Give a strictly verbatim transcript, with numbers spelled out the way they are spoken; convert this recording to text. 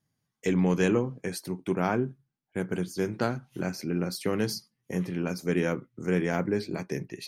El modelo estructural representa las relaciones entre las variables latentes.